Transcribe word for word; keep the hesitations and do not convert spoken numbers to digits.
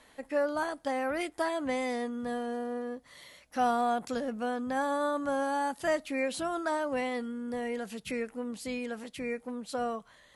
Que la terre est amène, quand le bonhomme a fait tuer son awen, il a fait tuer comme ci, il a fait tuer comme ça.